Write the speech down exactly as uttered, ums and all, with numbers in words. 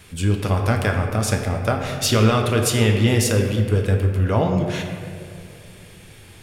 dure trente ans, quarante ans, cinquante ans. Si on l'entretient bien, sa vie peut être un peu plus longue.